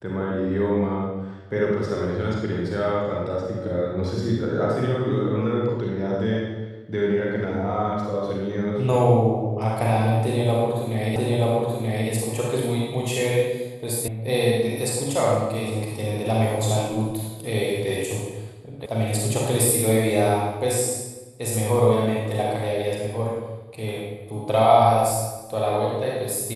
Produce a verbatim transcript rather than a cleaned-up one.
tema del idioma, pero pues también es una experiencia fantástica. No sé si te- has tenido alguna oportunidad de, de venir a Canadá, a Estados Unidos. No, a Canadá no he tenido la oportunidad de ir, escucho que es muy, muy chévere, pues eh, de- he escuchado, ¿no? Que dicen que tienen de la mejor salud, eh, de hecho, también escucho que el estilo de vida, pues, es mejor, obviamente, la calidad de vida es mejor, que tú trabajas toda la vuelta y pues